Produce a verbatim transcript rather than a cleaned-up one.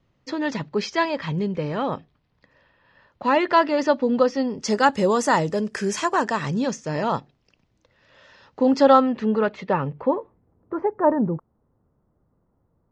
손을 잡고 시장에 갔는데요. 과일 가게에서 본 것은 제가 배워서 알던 그 사과가 아니었어요. 공처럼 둥그렇지도 않고 또 색깔은 녹